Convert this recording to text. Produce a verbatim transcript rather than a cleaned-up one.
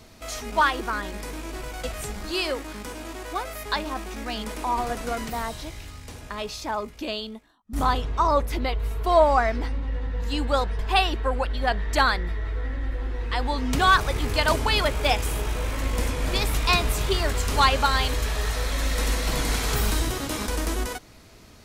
Trivine, it's you! Once I have drained all of your magic, I shall gain my ultimate form! You will pay for what you have done! I will not let you get away with this! This ends here, Trivine!